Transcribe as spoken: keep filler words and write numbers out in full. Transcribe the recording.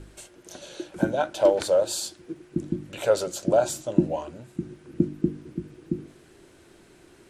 And that tells us, because it's less than one,